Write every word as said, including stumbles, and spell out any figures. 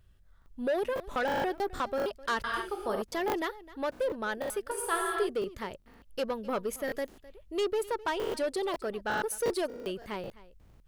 ମୋର ଫଳପ୍ରଦ ଭାବରେ ଆର୍ଥିକ ପରିଚାଳନା ମୋତେ ମାନସିକ ଶାନ୍ତି ଦେଇଥାଏ ଏବଂ ଭବିଷ୍ୟତରେ ନିବେଶ ପାଇଁ ଯୋଜନା କରିବାକୁ ସୁଯୋଗ ଦେଇଥାଏ।